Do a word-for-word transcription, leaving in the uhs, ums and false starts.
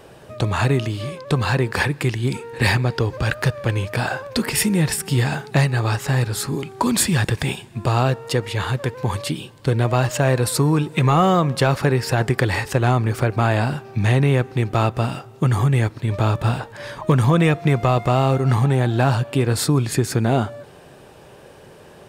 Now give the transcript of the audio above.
तुम्हारे लिए, तुम्हारे घर के लिए रहमत और बरकत बनेगा। तो किसी ने अर्ज किया, ऐ नवासाए रसूल, कौन सी आदतें? बात जब यहाँ तक पहुँची तो नवासाए रसूल इमाम जाफर सादिक अलैहिस्सलाम ने फरमाया, मैंने अपने बाबा, उन्होंने अपने बाबा, उन्होंने अपने बाबा और उन्होंने अल्लाह के रसूल से सुना